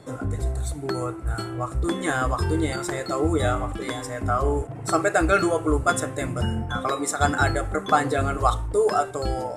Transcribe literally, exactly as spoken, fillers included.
update tersebut. Nah, waktunya, waktunya yang saya tahu ya, waktu yang saya tahu sampai tanggal dua puluh empat September. Nah, kalau misalkan ada perpanjangan waktu atau